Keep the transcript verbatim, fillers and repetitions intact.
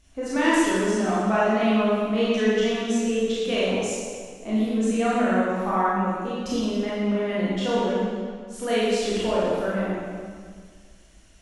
His master was known by the name of Major James H. Gales, and he was the owner of a farm with eighteen men, women, and children, slaves to toil for him.